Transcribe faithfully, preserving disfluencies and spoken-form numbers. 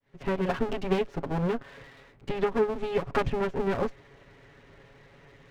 Ja, die lachen dir die Welt zugrunde, die doch irgendwie auch ganz schön was in mir aus...